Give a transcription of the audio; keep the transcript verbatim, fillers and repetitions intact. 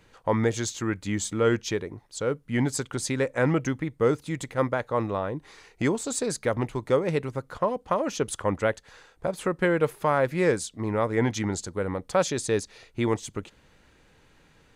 are measures to reduce load shedding. So units at Kusile and Medupi both due to come back online. He also says government will go ahead with a car powerships contract, perhaps for a period of five years. Meanwhile, the Energy Minister, Gwede Mantashe, says he wants to procure